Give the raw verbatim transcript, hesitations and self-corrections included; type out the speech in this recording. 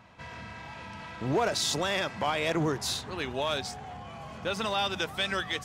What a slam by Edwards. It really was. Doesn't allow the defender to get